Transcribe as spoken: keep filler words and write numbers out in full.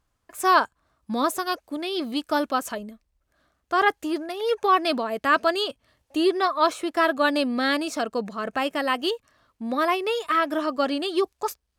लाग्छ मसँग कुनै विकल्प छैन, तर तिर्नैपर्ने भए तापनि तिर्न अस्वीकार गर्ने मानिसहरूको भरपाईका लागि मलाई नै आग्रह गरिने यो कस्तो